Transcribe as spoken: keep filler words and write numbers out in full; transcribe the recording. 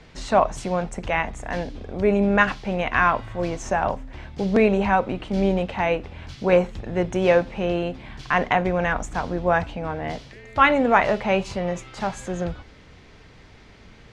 shots you want to get, and really mapping it out for yourself will really help you communicate with the D O P and everyone else that will be working on it. Finding the right location is just as important.